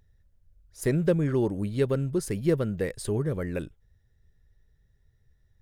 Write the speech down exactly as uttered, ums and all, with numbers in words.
செந்தமிழோர் உய்யவன்பு செய்யவந்த சோழவள்ளல்